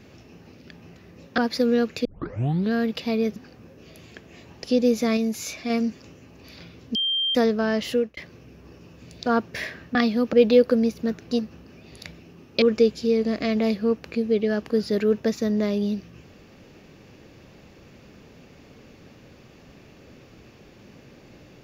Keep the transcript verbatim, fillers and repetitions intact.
आप सब लोग ठीक और खैरियत के डिज़ाइंस हैं सलवार सूट। तो आप आई होप वीडियो को मिस मत की और देखिएगा एंड आई होप कि वीडियो आपको ज़रूर पसंद आएगी।